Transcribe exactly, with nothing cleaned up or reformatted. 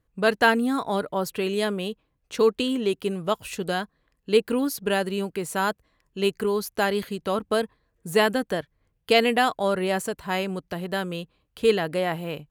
برطانیہ اور آسٹریلیا میں چھوٹی لیکن وقف شدہ لیکروس برادریوں کے ساتھ، لیکروس تاریخی طور پر زیادہ تر کینیڈا اور ریاستہائے متحدہ میں کھیلا گیا ہے۔